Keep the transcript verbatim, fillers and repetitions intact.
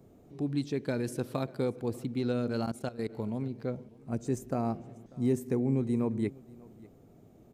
publice care să facă posibilă relansarea economică. Acesta este unul din obiective.